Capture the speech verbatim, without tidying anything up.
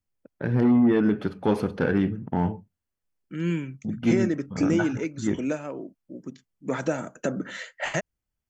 هي اللي بتتكاثر تقريبا، اه. امم هي بتجيب اللي بتلي لحم الايجز كتير. كلها و- وبت- لوحدها. طب